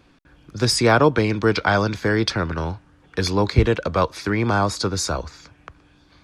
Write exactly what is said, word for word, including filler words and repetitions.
The Seattle-Bainbridge Island Ferry Terminal is located about three miles to the south.